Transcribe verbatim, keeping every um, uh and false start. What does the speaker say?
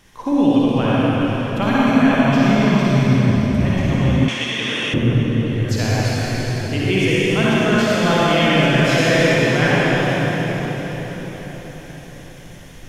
Cold planet. Talking about geoengineering intentionally. It's asked. It is a controversial idea that says